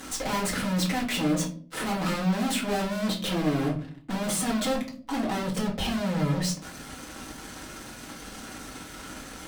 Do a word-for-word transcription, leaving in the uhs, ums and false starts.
to ask for instructions from our most relevant channel on the subject of Arthur Penrose.